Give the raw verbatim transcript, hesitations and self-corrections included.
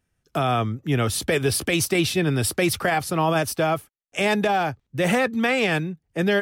um, you know, spa- the space station and the spacecrafts and all that stuff. And uh, the head man, and they're